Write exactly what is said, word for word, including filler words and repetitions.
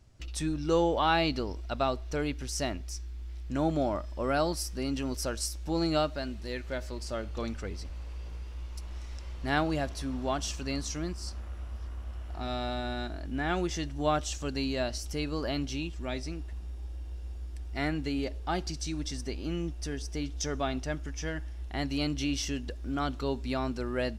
to low idle, about thirty percent, no more, or else the engine will start spooling up and the aircraft will start going crazy. Now we have to watch for the instruments. Uh, now we should watch for the uh, stable N G rising and the I T T, which is the interstage turbine temperature, and the N G should not go beyond the red